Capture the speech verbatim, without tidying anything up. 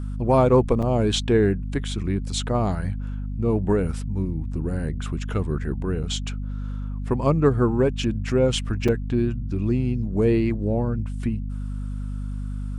The wide-open eyes stared fixedly at the sky. No breath moved the rags which covered her breast. From under her wretched dress projected the lean, way-worn feet.